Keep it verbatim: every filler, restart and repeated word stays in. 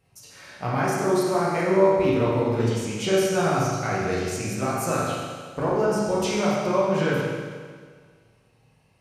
A majstrovstvách Európy v rokoch dvetisícšestnásť aj dvetisícdvadsať. Problém spočíva v tom, že v